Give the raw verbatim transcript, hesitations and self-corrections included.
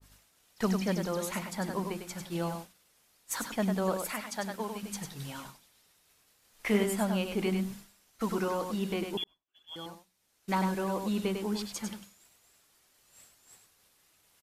동편도 사천오백 척이요 서편도 사천오백 척이며 그 성의 들은 북으로 이백오십 척이요 남으로 이백오십 척